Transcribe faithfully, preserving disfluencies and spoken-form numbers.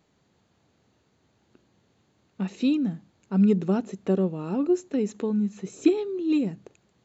афина а мне двадцать второго августа исполнится семь лет